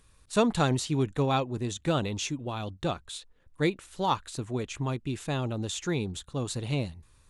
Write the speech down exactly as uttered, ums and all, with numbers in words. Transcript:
Sometimes he would go out with his gun and shoot wild ducks, great flocks of which might be found on the streams close at hand.